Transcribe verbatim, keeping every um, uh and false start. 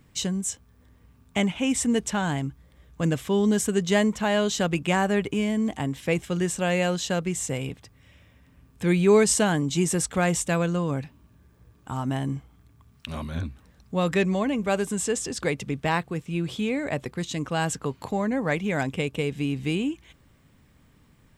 and hasten the time when the fullness of the Gentiles shall be gathered in and faithful Israel shall be saved. Through your Son, Jesus Christ our Lord. Amen. Amen. Well, good morning, brothers and sisters. Great to be back with you here at the Christian Classical Corner right here on K K V V.